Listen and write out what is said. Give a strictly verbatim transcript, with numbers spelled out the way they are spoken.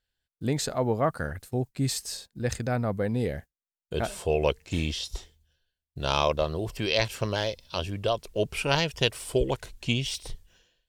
Linkse Abu Rakker, het volk kiest, leg je daar nou bij neer? Het ja. volk kiest. Nou, dan hoeft u echt van mij, als u dat opschrijft, het volk kiest,